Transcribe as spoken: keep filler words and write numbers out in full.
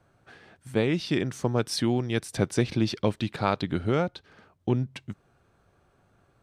welche Information jetzt tatsächlich auf die Karte gehört und